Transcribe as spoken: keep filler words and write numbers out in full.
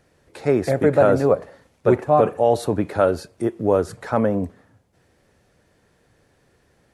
case. Everybody because, knew it. But, we taught but it. also because it was coming